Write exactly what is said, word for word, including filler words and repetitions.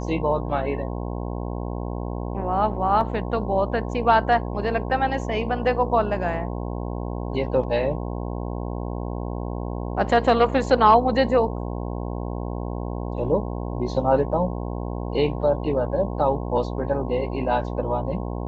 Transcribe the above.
से ही बहुत माहिर है। वाह वाह, फिर तो बहुत अच्छी बात है। मुझे लगता है मैंने सही बंदे को कॉल लगाया है। ये तो है। अच्छा चलो फिर सुनाओ मुझे जोक। चलो भी सुना देता हूँ। एक बार की बात है, ताऊ हॉस्पिटल गए इलाज करवाने।